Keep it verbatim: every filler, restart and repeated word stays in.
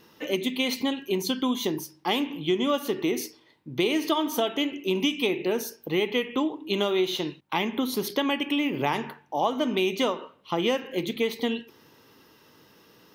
educational institutions and universities based on certain indicators related to innovation, and to systematically rank all the major higher educational